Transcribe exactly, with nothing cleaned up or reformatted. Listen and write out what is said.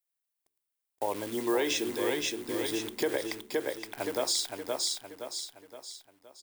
on enumeration day, day in Quebec, Quebec, and thus, and thus, and thus, and thus, and thus.